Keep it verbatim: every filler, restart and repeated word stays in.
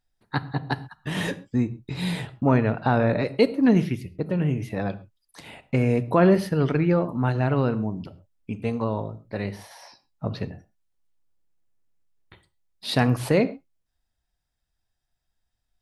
Sí. Bueno, a ver, eh, este no es difícil, este no es difícil. A ver, eh, ¿cuál es el río más largo del mundo? Y tengo tres opciones. Yangtze,